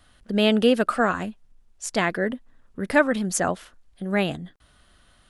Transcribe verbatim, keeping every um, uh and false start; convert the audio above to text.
The man gave a cry, staggered, recovered himself, and ran.